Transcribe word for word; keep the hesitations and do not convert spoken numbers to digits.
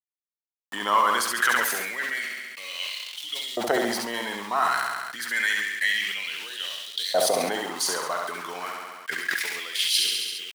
You know, and it's been coming from women uh, who don't pay these men any mind. These men ain't, ain't even on their radar. But they have something negative to say about them going. They're looking for relationships.